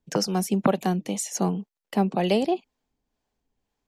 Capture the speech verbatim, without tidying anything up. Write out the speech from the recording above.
más importantes son Campo Alegre,